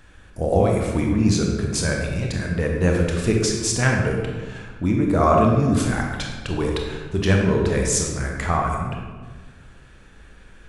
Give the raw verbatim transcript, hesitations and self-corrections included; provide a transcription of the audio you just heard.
Or if we reason concerning it and endeavour to fix its standard, we regard a new fact, to wit, the general tastes of mankind.